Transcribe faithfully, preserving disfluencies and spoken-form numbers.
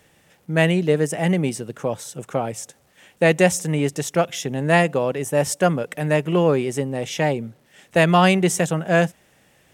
Many live as enemies of the cross of Christ. Their destiny is destruction, and their God is their stomach, and their glory is in their shame. Their mind is set on earth,